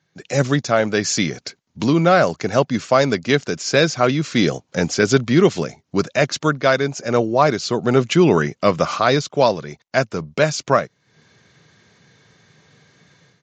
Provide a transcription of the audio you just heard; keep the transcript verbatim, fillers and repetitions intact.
every time they see it. Blue Nile can help you find the gift that says how you feel and says it beautifully, with expert guidance and a wide assortment of jewelry of the highest quality at the best price.